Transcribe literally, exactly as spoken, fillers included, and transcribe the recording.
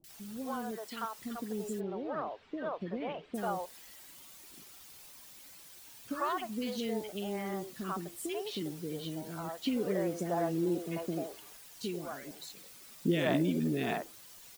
one of the top companies in the world still today. So product vision and compensation vision are two areas that are unique, I think, to our industry. Yeah, and even that